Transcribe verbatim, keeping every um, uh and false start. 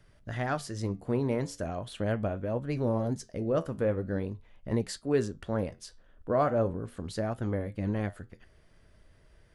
The house is in Queen Anne style, surrounded by velvety lawns, a wealth of evergreen, and exquisite plants, brought over from South America and Africa.